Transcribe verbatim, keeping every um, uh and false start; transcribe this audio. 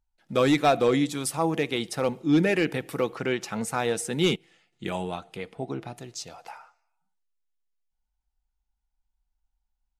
너희가 너희 주 사울에게 이처럼 은혜를 베풀어 그를 장사하였으니 여호와께 복을 받을지어다.